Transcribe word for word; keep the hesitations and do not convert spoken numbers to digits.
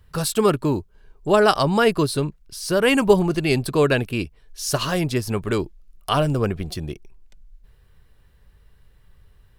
కస్టమర్కు వాళ్ళ అమ్మాయి కోసం సరైన బహుమతిని ఎంచుకోవడానికి సహాయం చేసినప్పుడు ఆనందమనిపించింది.